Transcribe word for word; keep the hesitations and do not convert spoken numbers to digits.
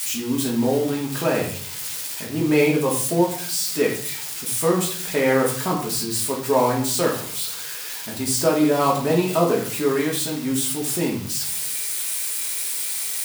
fuse and molding clay, and he made of a forked stick the first pair of compasses for drawing circles, and he studied out many other curious and useful things.